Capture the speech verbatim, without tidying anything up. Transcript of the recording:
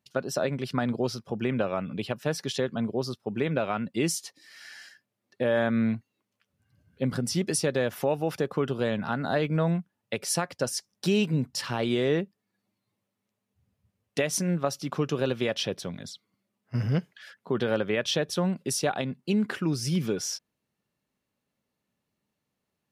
was ist eigentlich mein großes Problem daran? Und ich habe festgestellt, mein großes Problem daran ist, ähm, im Prinzip ist ja der Vorwurf der kulturellen Aneignung exakt das Gegenteil dessen, was die kulturelle Wertschätzung ist. Mhm. Kulturelle Wertschätzung ist ja ein inklusives